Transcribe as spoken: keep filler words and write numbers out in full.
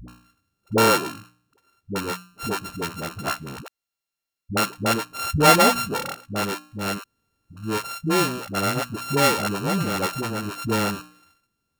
Merely. When it was like happening. When it went up there, when it went this thing, and I have to say, on the one hand, I can't understand